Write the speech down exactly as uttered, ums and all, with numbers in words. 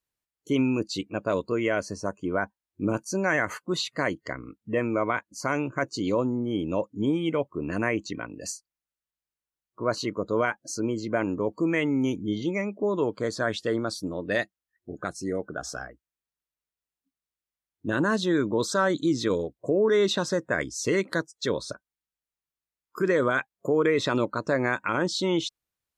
勤務地またお問い合わせ先は、松ヶ谷福祉会館、電話は さんはちよんに のにろくなないち 番です。詳しいことは、墨字盤ろくめんに二次元コードを掲載していますので、ご活用ください。ななじゅうごさい以上高齢者世帯生活調査。区では高齢者の方が安心して